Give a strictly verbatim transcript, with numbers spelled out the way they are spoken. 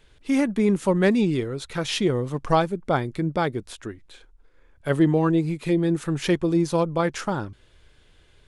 He had been for many years cashier of a private bank in Baggot Street. Every morning he came in from Chapelizod by tram.